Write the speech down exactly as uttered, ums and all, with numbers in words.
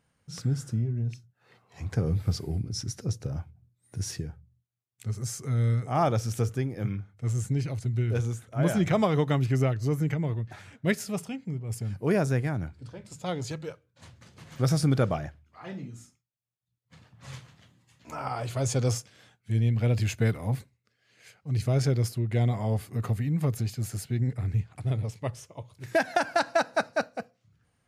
Mysterious. Hängt da irgendwas oben? Was ist das da? Das hier. Das ist, äh, Ah, das ist das Ding im... Das ist nicht auf dem Bild. Das ist, ah, du musst ja. in die Kamera gucken, habe ich gesagt. Du sollst in die Kamera gucken. Möchtest du was trinken, Sebastian? Oh ja, sehr gerne. Getränk des Tages. Ich habe ja... Was hast du mit dabei? Einiges. Ah, ich weiß ja, dass... Wir nehmen relativ spät auf. Und ich weiß ja, dass du gerne auf äh, Koffein verzichtest. Deswegen... Ah nee, Ananas magst du auch nicht.